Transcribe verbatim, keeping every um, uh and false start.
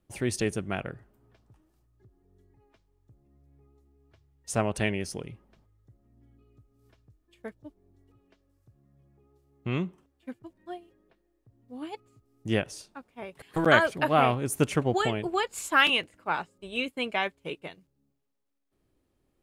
three states of matter simultaneously. Triple? Hmm? Triple point? What? Yes. Okay. Correct. Uh, okay. Wow, it's the triple what, point. What science class do you think I've taken?